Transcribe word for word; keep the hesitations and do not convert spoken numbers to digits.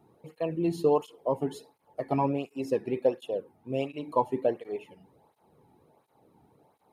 A significant source of its economy is agriculture, mainly coffee cultivation.